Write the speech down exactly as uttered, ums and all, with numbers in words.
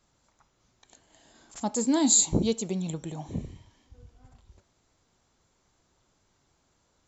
а ты знаешь я тебя не люблю